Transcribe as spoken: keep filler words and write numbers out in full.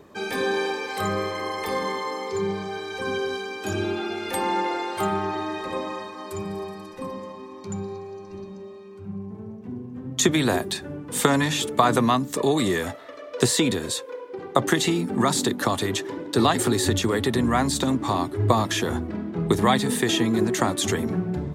To be let, furnished by the month or year, The Cedars, a pretty, rustic cottage delightfully situated in Ranstone Park, Berkshire, with right of fishing in the trout stream.